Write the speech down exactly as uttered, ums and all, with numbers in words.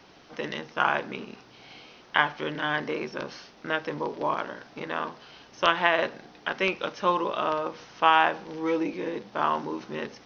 something inside me after nine days of nothing but water, you know. So I had, I think, a total of five really good bowel movements.